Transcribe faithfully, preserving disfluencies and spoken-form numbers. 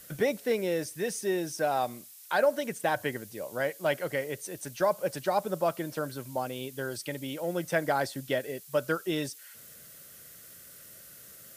The big thing is this is um, I don't think it's that big of a deal, right? Like, okay, it's it's a drop, it's a drop in the bucket in terms of money. There's going to be only ten guys who get it, but there is